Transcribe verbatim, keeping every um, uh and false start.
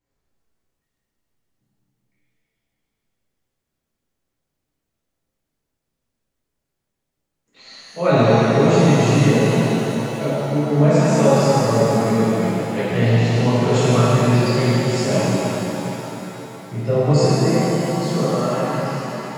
Olha, hoje em dia, a- o o mais essencial da ciência, na minha opinião, é que a gente tem uma coisa chamada inteligência artificial. Então, você tem funcionários